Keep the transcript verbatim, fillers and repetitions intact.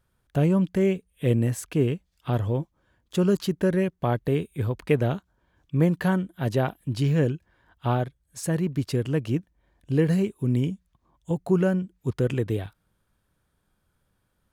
ᱛᱟᱭᱚᱢᱛᱮ N S K ᱟᱨᱦᱚᱸ ᱪᱚᱞᱚᱛᱪᱤᱛᱟᱹᱨ ᱨᱮ ᱯᱟᱴᱷ ᱮ ᱮᱦᱚᱵ ᱠᱮᱫᱟ, ᱢᱮᱱᱠᱷᱟᱱ ᱟᱡᱟᱜ ᱡᱤᱦᱟᱹᱞ ᱟᱨ ᱥᱟᱨᱤᱵᱤᱪᱟᱹᱨ ᱞᱟᱹᱜᱤᱫ ᱞᱟᱹᱲᱦᱟᱹᱭ ᱩᱱᱤᱭ ᱚᱠᱩᱞᱟᱱ ᱩᱛᱟᱹᱨ ᱞᱮᱫᱮᱭᱟ ᱾